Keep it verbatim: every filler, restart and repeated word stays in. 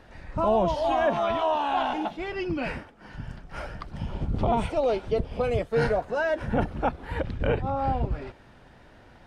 Oh, oh shit! Oh, you're fucking kidding me! I still get plenty of food off that. Holy.